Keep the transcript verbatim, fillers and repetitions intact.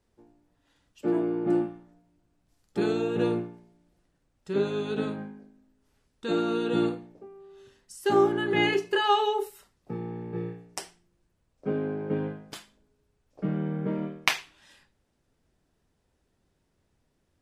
Sonnenmilch drauf.